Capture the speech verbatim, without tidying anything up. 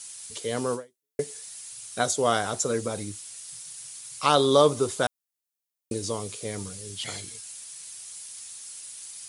camera right there. That's why I tell everybody, I love the fact that it is on camera in China.